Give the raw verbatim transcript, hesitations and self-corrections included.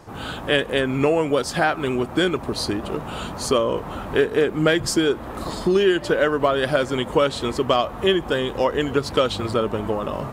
and, and knowing what's happening within the procedure. So it, it makes it clear to everybody that has any questions about anything or any discussions that have been going on.